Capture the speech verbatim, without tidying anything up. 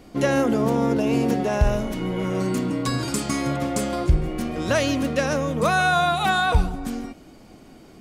Down, oh, lay me down. Lay me down, whoa.